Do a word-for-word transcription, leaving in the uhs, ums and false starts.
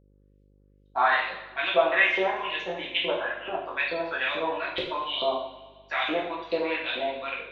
हाँ यार, मतलब अंग्रेज में हम जैसे टीचिंग बताया ना, तो मैं तुम्हें सुझाव दूंगा कि तुम चालीय कूद के लिए जाने पर